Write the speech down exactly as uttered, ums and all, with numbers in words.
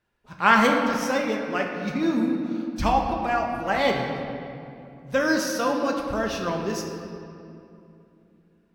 I hate to say it, like you talk about Vladdy. There is so much pressure on this